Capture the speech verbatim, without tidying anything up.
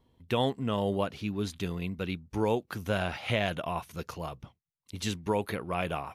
don't know what he was doing, but he broke the head off the club. He just broke it right off.